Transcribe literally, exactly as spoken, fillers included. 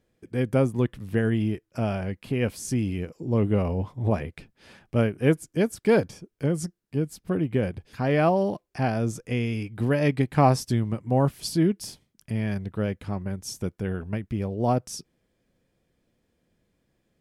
it does look very uh, K F C logo like, but it's it's good. It's it's pretty good. Kyle has a Greg costume morph suit, and Greg comments that there might be a lot